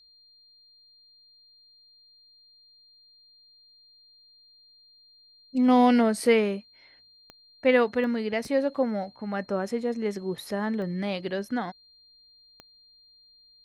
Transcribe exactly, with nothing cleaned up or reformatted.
No, no sé. Pero, pero muy gracioso como, como a todas ellas les gustan los negros, ¿no?